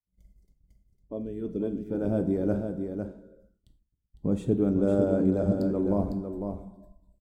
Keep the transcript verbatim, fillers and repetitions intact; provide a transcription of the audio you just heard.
ومن يضلل فلا هادي له وأشهد أن لا إله إلا الله